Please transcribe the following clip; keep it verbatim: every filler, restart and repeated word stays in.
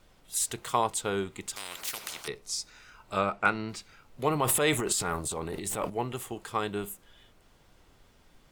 staccato guitar choppy bits. Uh, and one of my favourite sounds on it is that wonderful kind of